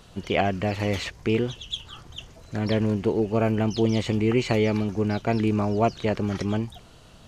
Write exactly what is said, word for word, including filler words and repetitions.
nanti ada saya spill. Nah, dan untuk ukuran lampunya sendiri saya menggunakan lima watt ya teman-teman.